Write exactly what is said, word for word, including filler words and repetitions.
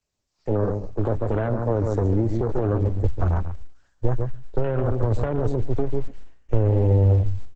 el, el restaurante o el servicio o lo que estés pagando, ¿ya? Entonces el responsable es tú, eh,